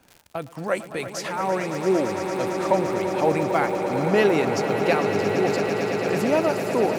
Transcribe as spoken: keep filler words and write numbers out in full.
A great big towering wall of concrete holding back millions of gallons of water. Have you ever thought